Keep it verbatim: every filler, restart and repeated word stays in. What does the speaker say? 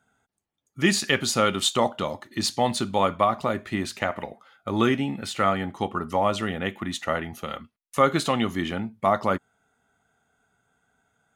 This episode of Stock Doc is sponsored by Barclay Pearce Capital, a leading Australian corporate advisory and equities trading firm. Focused on your vision, Barclay